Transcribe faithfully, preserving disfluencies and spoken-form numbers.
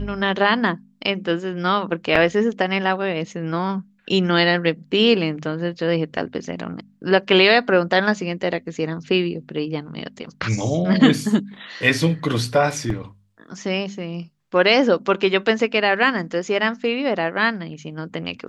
una rana. Entonces no, porque a veces está en el agua y a veces no. Y no era el reptil, entonces yo dije tal vez era una. Lo que le iba a preguntar en la siguiente era que si era anfibio, pero ahí ya no me dio tiempo. No, es, es un crustáceo. Sí, sí. Por eso, porque yo pensé que era rana, entonces si era anfibio era rana y si no tenía que